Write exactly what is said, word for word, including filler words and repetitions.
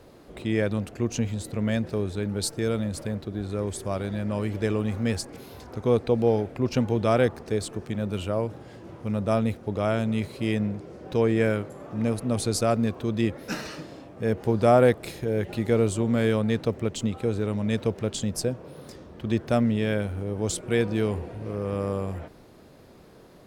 ki je eden od ključnih instrumentov za investiranje in s tem tudi za ustvarjanje novih delovnih mest. Tako da to bo ključen poudarek te skupine držav v nadaljnjih pogajanjih in to je navsezadnje tudi poudarek, ki ga razumejo neto plačniki oziroma neto plačnice. Tudi tam je v ospredju